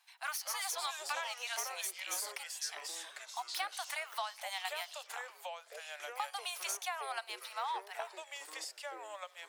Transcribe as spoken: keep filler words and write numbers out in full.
Ero, sono parole di Rosy Stesso che dice: ho pianto tre volte nella mia vita. Tre volte nella mia Quando vita. mi infischiarono la mia prima opera. Quando mi infischiarono la mia